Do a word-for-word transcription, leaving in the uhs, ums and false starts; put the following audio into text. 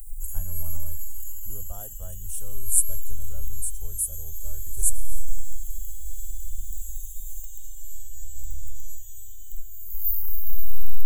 kind of want to like, you abide by and you show respect and a reverence towards that old guard. Because